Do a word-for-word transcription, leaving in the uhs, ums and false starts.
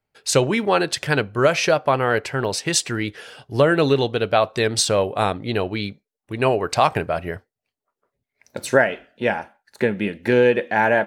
So we wanted to kind of brush up on our Eternals history, learn a little bit about them, so um, you know we we know what we're talking about here. That's right. Yeah, it's going to be a good adap-